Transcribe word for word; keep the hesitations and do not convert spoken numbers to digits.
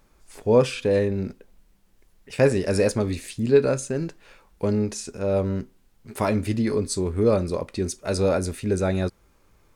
vorstellen, ich weiß nicht, also erstmal, wie viele das sind und ähm, vor allem, wie die uns so hören, so ob die uns, also, also viele sagen ja,